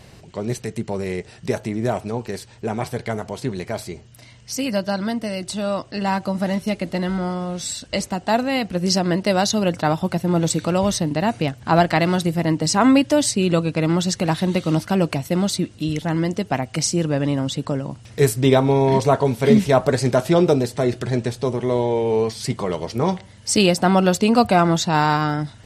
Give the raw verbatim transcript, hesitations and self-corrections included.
con este tipo de, de actividad, ¿no? Que es la más cercana posible, casi. Sí, totalmente. De hecho, la conferencia que tenemos esta tarde precisamente va sobre el trabajo que hacemos los psicólogos en terapia. Abarcaremos diferentes ámbitos y lo que queremos es que la gente conozca lo que hacemos y, y realmente para qué sirve venir a un psicólogo. Es, digamos, la conferencia presentación donde estáis presentes todos los psicólogos, ¿no? Sí, estamos los cinco que vamos a...